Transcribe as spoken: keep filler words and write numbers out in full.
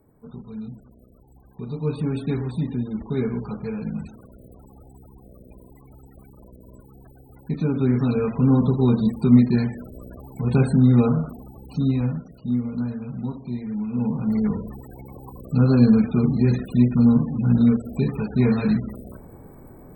男に男しをしてほしいという声をかけられました。ペテロとヨハネはこの男をじっと見て、私には金や金はないが持っているものをあげよう。ナザレの人イエス・キリストの名によって立ち上がり、